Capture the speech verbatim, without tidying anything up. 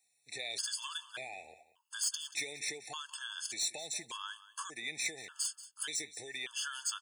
Podcast now. The Steve Jones Show podcast is sponsored by Purdy Insurance. Visit Purdy Insurance.